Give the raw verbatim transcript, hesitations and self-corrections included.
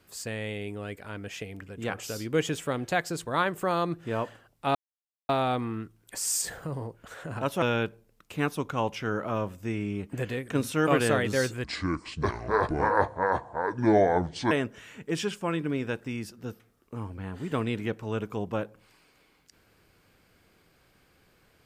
saying like, I'm ashamed that George yes. W. Bush is from Texas, where I'm from. Yep. Uh, um. So that's a cancel culture of the, the di- conservatives. Oh, sorry, they're the chicks now. But, no, I'm saying it's just funny to me that these the. Oh man, we don't need to get political, but